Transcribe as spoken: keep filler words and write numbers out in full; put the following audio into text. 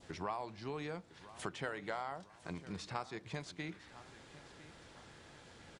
Raul Julia for Terry Garr and Nastasia Kinski.